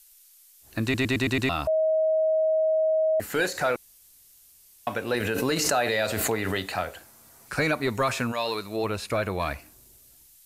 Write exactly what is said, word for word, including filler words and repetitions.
And did did did did uh. You first coat, but leave it at least eight hours before you recoat. Clean up your brush and roller with water straight away.